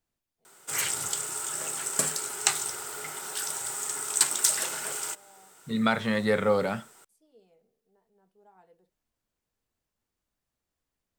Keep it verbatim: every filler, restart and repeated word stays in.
Il margine di errore? Sì, na- naturale.